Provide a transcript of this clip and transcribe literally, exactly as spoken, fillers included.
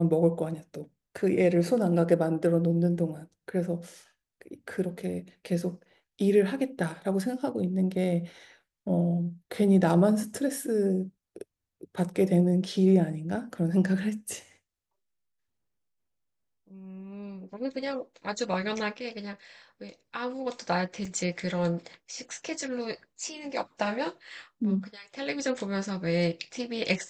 먹을 거 아니야 또. 그 애를 손 안 가게 만들어 놓는 동안. 그래서 그- 그렇게 계속 일을 하겠다라고 생각하고 있는 게 어, 괜히 나만 스트레스 받게 되는 길이 아닌가? 그런 생각을 했지. 음, 나는 그냥 아주 막연하게 그냥 왜 아무것도 나한테 이제 그런 식 스케줄로 치이는 게 없다면 어, 음, 그냥 텔레비전 보면서 왜 티비